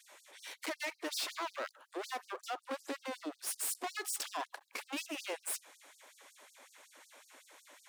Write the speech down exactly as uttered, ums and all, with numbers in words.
Connect the Shopper, wrap her up with the news, sports talk, comedians,